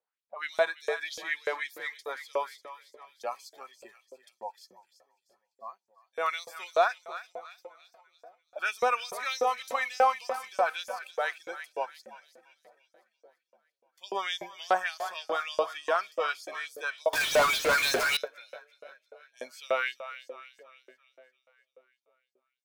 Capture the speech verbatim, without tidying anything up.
And we made it there this year where we think to ourselves, just got to get into boxing. Right? Anyone else thought that? It doesn't matter what's going on between now and boxing day, just making it to boxing. The problem in my household when I was a young person is that boxing day was going to happen. And so